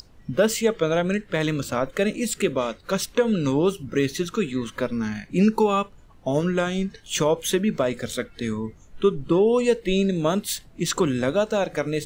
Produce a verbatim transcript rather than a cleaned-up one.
दस या पंद्रह मिनट पहले मसाज करें। इसके बाद कस्टम नोज ब्रेसेस को यूज करना है। इनको आप ऑनलाइन शॉप से भी बाई कर सकते हो। तो दो या तीन मंथ्स इसको लगातार करने